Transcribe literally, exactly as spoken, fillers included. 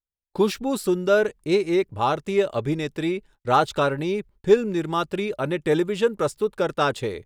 ખુશ્બુ સુંદર એ એક ભારતીય અભિનેત્રી, રાજકારણી, ફિલ્મ નિર્માત્રી અને ટેલિવિઝન પ્રસ્તુતકર્તા છે.